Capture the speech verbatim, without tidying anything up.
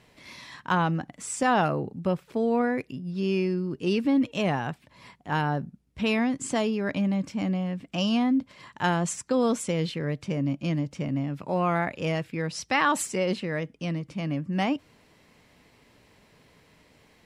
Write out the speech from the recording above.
Um, so before you, even if uh, parents say you're inattentive and uh, school says you're atten- inattentive, or if your spouse says you're inattentive, make